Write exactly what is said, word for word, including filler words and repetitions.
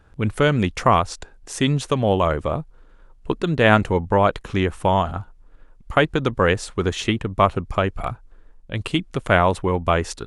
When firmly trussed, singe them all over, put them down to a bright clear fire, paper the breasts with a sheet of buttered paper, and keep the fowls well basted.